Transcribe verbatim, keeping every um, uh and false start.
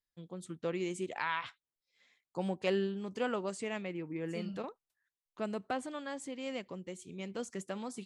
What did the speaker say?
un consultorio y decir, ah, como que el nutriólogo sí era medio violento, sí. Cuando pasan una serie de acontecimientos que estamos